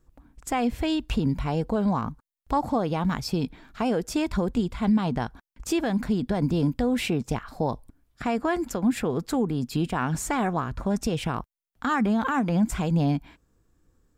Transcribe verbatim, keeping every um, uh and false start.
在非品牌官网，包括亚马逊，还有街头地摊卖的，基本可以断定都是假货。海关总署助理局长塞尔瓦托介绍，二零二零财年